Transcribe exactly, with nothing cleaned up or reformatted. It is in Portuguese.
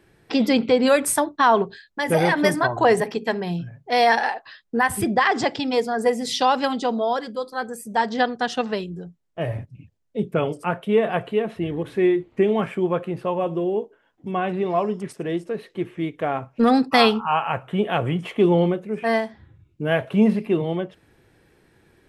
Aqui do interior de São Paulo, mas é Interior a de São mesma Paulo. coisa aqui também. É. É, na cidade aqui mesmo, às vezes chove onde eu moro e do outro lado da cidade já não está chovendo. É. Então, aqui, é- aqui é assim, você tem uma chuva aqui em Salvador, mas em Lauro de Freitas, que fica Não a, tem. a, a, quin- a vinte quilômetros, É. né, quinze quilômetros,